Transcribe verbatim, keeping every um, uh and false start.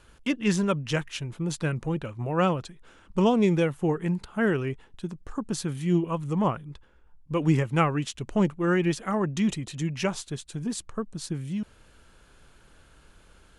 It is an objection from the standpoint of morality, belonging therefore entirely to the purposive view of the mind. But we have now reached a point where it is our duty to do justice to this purposive view.